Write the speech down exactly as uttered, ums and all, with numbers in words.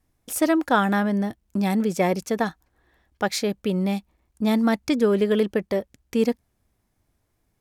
മത്സരം കാണാമെന്ന് ഞാൻ വിചാരിച്ചതാ, പക്ഷേ പിന്നെ ഞാൻ മറ്റ് ജോലികളിൽപ്പെട്ട് തിരക്ക്